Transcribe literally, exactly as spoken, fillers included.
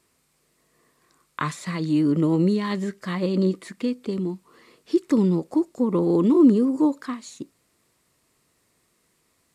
朝夕の宮仕えにつけても人の心をのみ動かし、